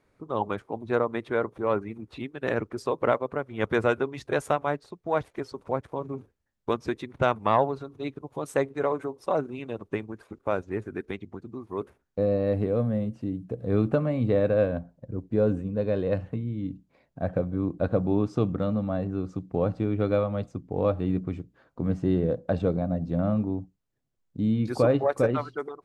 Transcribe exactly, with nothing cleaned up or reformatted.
Não, mas como geralmente eu era o piorzinho do time, né? Era o que sobrava pra mim. Apesar de eu me estressar mais de suporte, porque suporte, quando, quando seu time tá mal, você meio que não consegue virar o jogo sozinho, né? Não tem muito o que fazer, você depende muito dos outros. É, realmente. Então, eu também já era, era o piorzinho da galera e acabou, acabou sobrando mais o suporte. Eu jogava mais suporte, aí depois comecei a jogar na jungle. E De quais, suporte você tava quais, jogando